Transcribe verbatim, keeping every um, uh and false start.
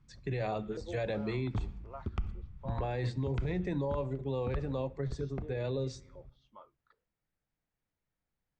criadas diariamente, mas noventa e nove vírgula noventa e nove por cento delas